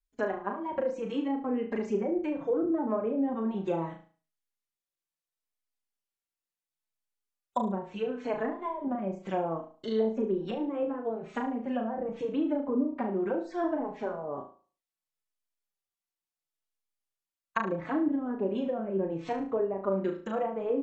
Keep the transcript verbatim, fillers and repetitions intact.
La gala presidida por el presidente Juanma Moreno Bonilla. Ovación cerrada al maestro. La sevillana Eva González lo ha recibido con un caluroso abrazo. Alejandro ha querido ironizar con la conductora de